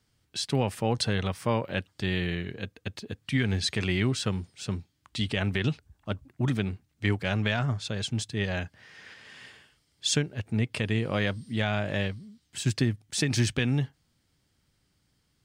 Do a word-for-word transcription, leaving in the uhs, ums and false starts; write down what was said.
stor fortaler for, at, øh, at, at, at dyrene skal leve, som, som de gerne vil. Og ulven vil jo gerne være her, så jeg synes, det er synd, at den ikke kan det. Og jeg, jeg er, synes, det er sindssygt spændende.